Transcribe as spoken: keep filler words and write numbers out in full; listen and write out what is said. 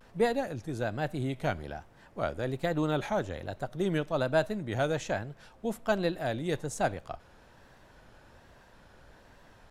بأداء التزاماته كاملة، وذلك دون الحاجة إلى تقديم طلبات بهذا الشأن وفقا للآلية السابقة.